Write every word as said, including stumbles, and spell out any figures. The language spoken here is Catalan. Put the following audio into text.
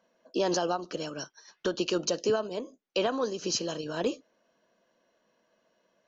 I ens el vam creure, tot i que objectivament era molt difícil arribar-hi?